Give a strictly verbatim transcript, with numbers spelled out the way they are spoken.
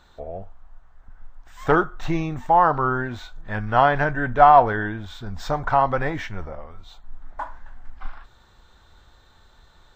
thirteen farmers and nine hundred dollars, and some combination of those.